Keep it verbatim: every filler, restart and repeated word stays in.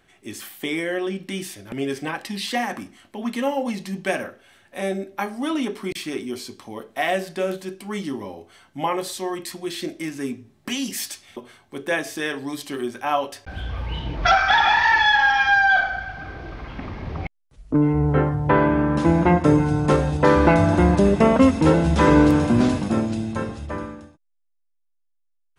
is fairly decent. I mean, it's not too shabby, but we can always do better. And I really appreciate your support, as does the three-year-old. Montessori tuition is a beast. With that said, Rooster is out.